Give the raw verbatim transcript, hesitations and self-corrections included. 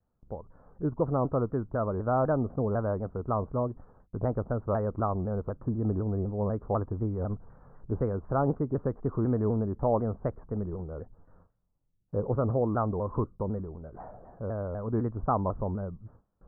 Utgå från antalet utkrävare i världen, snåriga vägen för ett landslag. Du tänker att Sverige är ett land med ungefär tio miljoner invånare i kvalet till V M. Du ser Frankrike sextiosju miljoner, Italien sextio miljoner. Och sen Holland då sjutton miljoner. Och det är lite samma som